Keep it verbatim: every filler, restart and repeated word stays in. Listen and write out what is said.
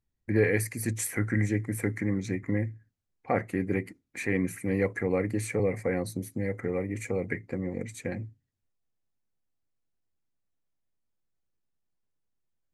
Bir de eskisi sökülecek mi sökülmeyecek mi? Parkeyi direkt şeyin üstüne yapıyorlar, geçiyorlar. Fayansın üstüne yapıyorlar, geçiyorlar. Beklemiyorlar hiç yani.